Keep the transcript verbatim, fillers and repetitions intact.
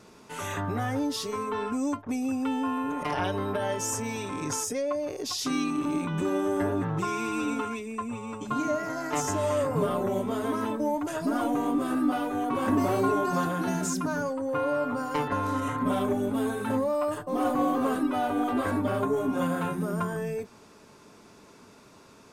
Now she look me and I see, say she go be. Yes, oh, my woman, my woman, my woman, my woman, my woman. That's my woman, my woman, oh, my woman, my woman, my woman.